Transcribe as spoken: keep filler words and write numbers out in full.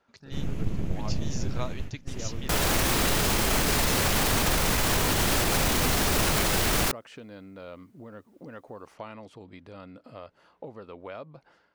Kni utilisera une technique similaire. Instruction in um, winter winter quarterfinals will be done uh, over the web.